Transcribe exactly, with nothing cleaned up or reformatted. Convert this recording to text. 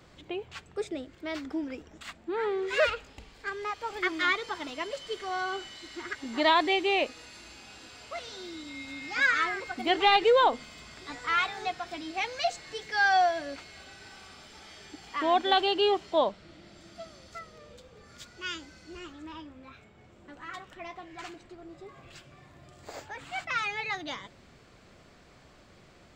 कुछ नहीं, मैं घूम रही हूँ। अब मैं पकड़ अब आरू पकड़ेगा मिष्टी को। गिरा देंगे, गिर जाएगी वो। अब आरू ने पकड़ी है मिष्टी को, चोट लगेगी उसको। नहीं नहीं मैं घूमूंगा। अब आरू खड़ा कर जरा मिष्टी को नीचे, उसके पैर में लग जाए।